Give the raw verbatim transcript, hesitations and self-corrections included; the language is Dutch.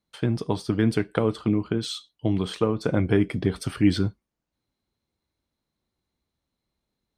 vindt als de winter koud genoeg is om de sloten en beken dicht te vriezen.